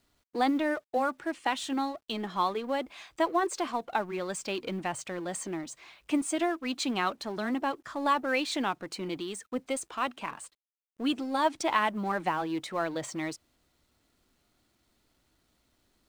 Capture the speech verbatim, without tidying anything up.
lender, or professional in Hollywood that wants to help a real estate investor listeners, consider reaching out to learn about collaboration opportunities with this podcast. We'd love to add more value to our listeners